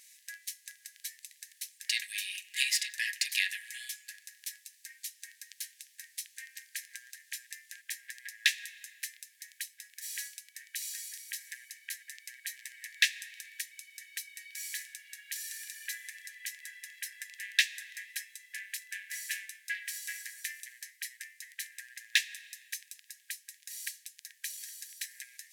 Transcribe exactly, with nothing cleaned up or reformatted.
Did we paste it back together wrong?